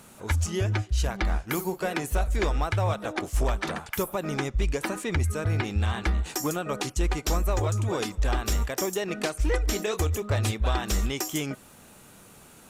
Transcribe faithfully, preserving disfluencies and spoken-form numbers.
Usitie shaka, luku kani safi wa madha watakufuata. Topa nimepiga safi mistari ni nane. Gwena ndo kicheki kwanza watu waitane. Katoja nika slim kidogo tu kanibane. Ni king